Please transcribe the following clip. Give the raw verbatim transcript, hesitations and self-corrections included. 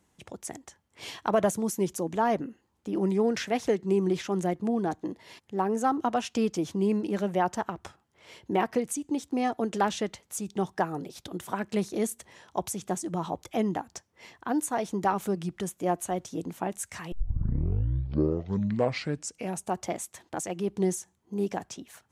Prozent. Aber das muss nicht so bleiben. Die Union schwächelt nämlich schon seit Monaten. Langsam, aber stetig nehmen ihre Werte ab. Merkel zieht nicht mehr und Laschet zieht noch gar nicht. Und fraglich ist, ob sich das überhaupt ändert. Anzeichen dafür gibt es derzeit jedenfalls keine. Laschets erster Test. Das Ergebnis negativ.